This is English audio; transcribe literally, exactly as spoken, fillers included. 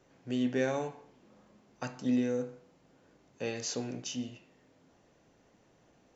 Maebell Artelia and Sonji